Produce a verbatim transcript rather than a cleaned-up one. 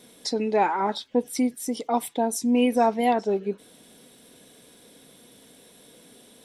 der Art bezieht sich auf das Mesa-Verde-Gebiet.